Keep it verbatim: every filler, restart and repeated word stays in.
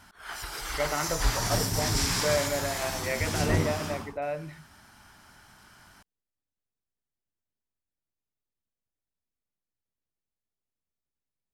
جت عندك وسقطت خالص ازاي يا جدع؟ يا جت عليا انا يا جدعان.